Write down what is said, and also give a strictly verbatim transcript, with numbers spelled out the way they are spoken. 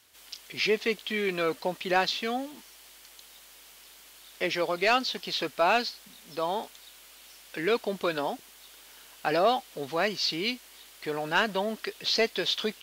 J'effectue une compilation et je regarde ce qui se passe dans le component. Alors, on voit ici que l'on a donc cette structure